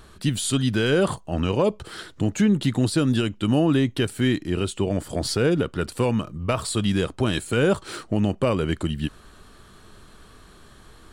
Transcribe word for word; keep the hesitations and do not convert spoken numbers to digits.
solidaires en Europe, dont une qui concerne directement les cafés et restaurants français, la plateforme bar solidaire point f r. On en parle avec Olivier.